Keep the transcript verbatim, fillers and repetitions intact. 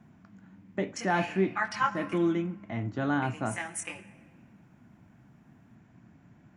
Bexar Street, Settle Link, and Jalan Asas.